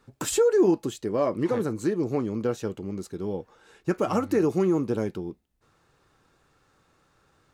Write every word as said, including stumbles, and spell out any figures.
読書量としては三上さん随分本読んでらっしゃると思うんですけど、はい、やっぱりある程度本読んでないと